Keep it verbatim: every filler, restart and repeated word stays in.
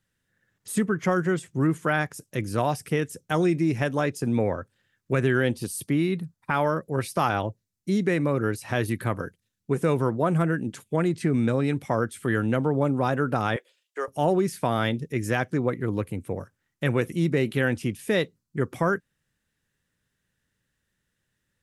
Superchargers, roof racks, exhaust kits, L E D headlights, and more. Whether you're into speed, power, or style, eBay Motors has you covered. With over one hundred twenty-two million parts for your number one ride or die, you'll always find exactly what you're looking for. And with eBay Guaranteed Fit, your part